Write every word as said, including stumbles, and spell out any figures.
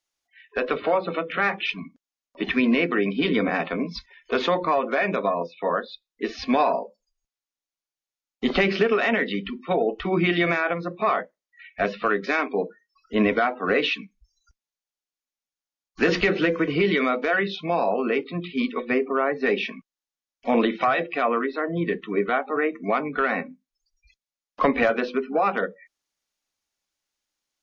that the force of attraction between neighboring helium atoms, the so-called van der Waals force, is small. It takes little energy to pull two helium atoms apart, as for example in evaporation. This gives liquid helium a very small latent heat of vaporization. Only five calories are needed to evaporate one gram. Compare this with water.